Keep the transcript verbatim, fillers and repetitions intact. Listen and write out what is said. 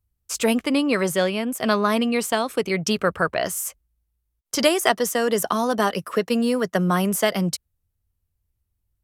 strengthening your resilience and aligning yourself with your deeper purpose. Today's episode is all about equipping you with the mindset and